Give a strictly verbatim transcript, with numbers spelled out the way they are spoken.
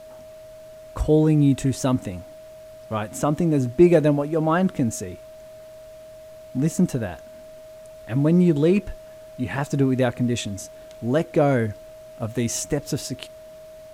calling you to something, right? Something that's bigger than what your mind can see. Listen to that. And when you leap, you have to do it without conditions. Let go of these steps of security.